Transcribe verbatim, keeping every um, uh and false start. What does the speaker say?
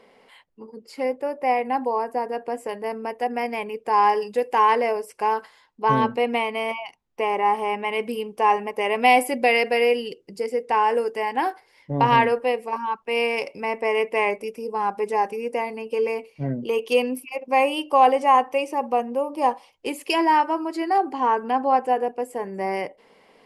मुझे तो तैरना बहुत ज्यादा पसंद है। मतलब मैं नैनीताल जो ताल है उसका, वहां हम्म। पे मैंने तैरा है। मैंने भीमताल में तैरा। मैं ऐसे बड़े बड़े जैसे ताल होते हैं ना हम्म। हम्म। पहाड़ों पे, वहां पे मैं पहले तैरती थी, वहां पे जाती थी तैरने के लिए। हम्म। लेकिन फिर वही कॉलेज आते ही सब बंद हो गया। इसके अलावा मुझे ना भागना बहुत ज्यादा पसंद है।